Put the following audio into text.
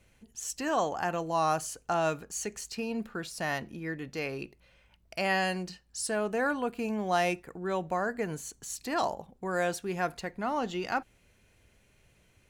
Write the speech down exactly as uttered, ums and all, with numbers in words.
still at a loss of sixteen percent year to date. And so they're looking like real bargains still, whereas we have technology up.